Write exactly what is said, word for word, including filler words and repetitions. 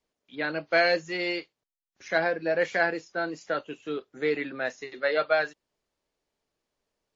yəni bəzi şəhərlərə şəhristan statusu verilməsi və ya bəzi